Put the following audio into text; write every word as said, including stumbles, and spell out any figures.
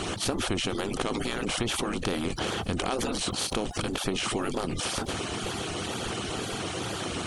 Some fishermen come here and fish for a day, and others stop and fish for a month.